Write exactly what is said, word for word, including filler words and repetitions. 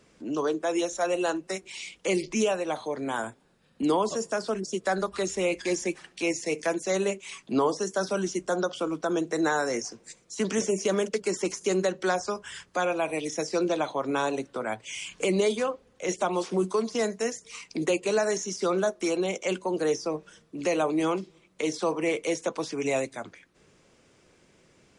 noventa días adelante el día de la jornada. No se está solicitando que se que se que se cancele, no se está solicitando absolutamente nada de eso. Simple y sencillamente que se extienda el plazo para la realización de la jornada electoral. En ello estamos muy conscientes de que la decisión la tiene el Congreso de la Unión sobre esta posibilidad de cambio.